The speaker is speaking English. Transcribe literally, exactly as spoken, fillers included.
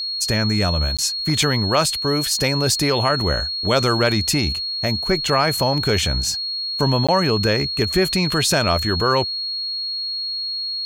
Stand the elements, featuring rust-proof stainless steel hardware, weather-ready teak, and quick-dry foam cushions. For Memorial Day, get fifteen percent off your Burrow